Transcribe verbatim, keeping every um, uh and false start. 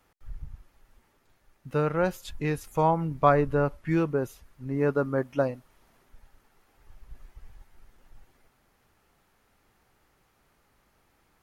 The rest is formed by the pubis near the midline.